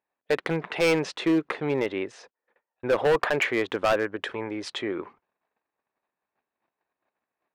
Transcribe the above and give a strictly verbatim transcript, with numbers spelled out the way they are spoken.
It contains two communities, and the whole country is divided between these two.